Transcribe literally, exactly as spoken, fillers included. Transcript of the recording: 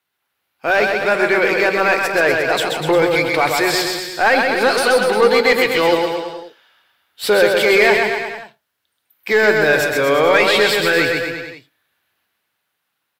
Hey, can they do it again the next day? That's what working classes. Hey, is that so bloody difficult? Sir Keir? Goodness gracious me.